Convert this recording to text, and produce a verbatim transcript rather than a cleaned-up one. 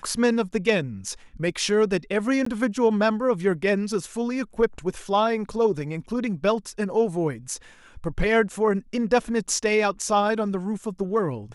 Spokesmen of the Gens, make sure that every individual member of your Gens is fully equipped with flying clothing, including belts and ovoids, prepared for an indefinite stay outside on the roof of the world.